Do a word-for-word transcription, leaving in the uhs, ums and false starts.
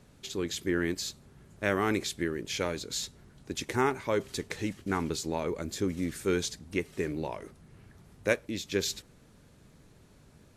experience, our own experience shows us that you can't hope to keep numbers low until you first get them low. That is just